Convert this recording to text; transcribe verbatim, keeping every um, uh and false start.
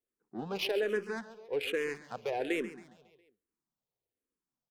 הוא משלם את זה, או שהבעלים